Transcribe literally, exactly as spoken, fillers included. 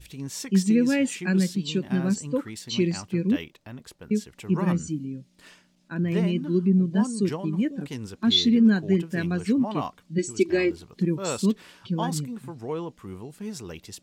Извиваясь, она течет на восток через Перу и Бразилию. Она имеет глубину до сотни метров, а ширина дельты Амазонки достигает трехсот километров.